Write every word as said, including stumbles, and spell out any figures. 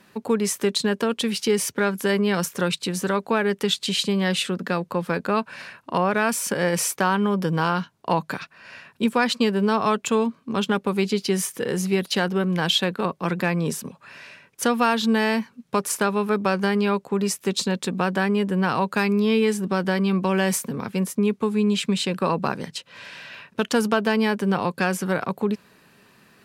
okulistyczne to oczywiście jest sprawdzenie ostrości wzroku, ale też ciśnienia śródgałkowego oraz stanu dna oka. I właśnie dno oczu, można powiedzieć, jest zwierciadłem naszego organizmu. Co ważne, podstawowe badanie okulistyczne czy badanie dna oka nie jest badaniem bolesnym, a więc nie powinniśmy się go obawiać. Podczas badania dna oka okulistycznego